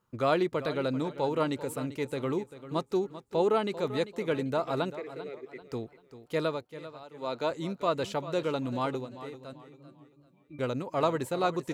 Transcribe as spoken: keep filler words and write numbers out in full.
ಗಾಳಿಪಟಗಳನ್ನು ಪೌರಾಣಿಕ ಸಂಕೇತಗಳು ಮತ್ತು ಪೌರಾಣಿಕ ವ್ಯಕ್ತಿಗಳಿಂದ ಅಲಂಕರಿಸಲಾಗುತ್ತಿತ್ತು. ಕೆಲವಕ್ಕೆ ಹಾರುವಾಗ ಇಂಪಾದ ಶಬ್ದಗಳನ್ನು ಮಾಡುವಂತೆ ತಂತಿಗಳನ್ನು ಅಳವಡಿಸಲಾಗುತ್ತಿತ್ತು.